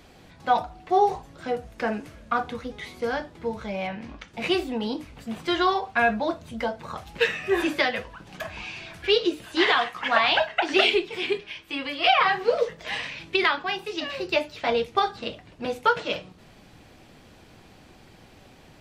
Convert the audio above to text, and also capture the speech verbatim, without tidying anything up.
Donc pour comme entourer tout ça, pour euh, résumer, tu dis toujours un beau petit gars propre. C'est ça le mot. Puis ici dans le coin, j'ai écrit, c'est vrai à vous. Puis dans le coin ici, j'ai écrit qu'est-ce qu'il fallait pas qu'il y ait. Mais c'est pas que